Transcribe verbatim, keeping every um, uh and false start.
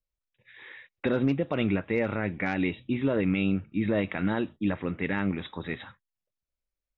Transmite para Inglaterra, Gales, Isla de Maine, Isla de Canal y la frontera anglo-escocesa.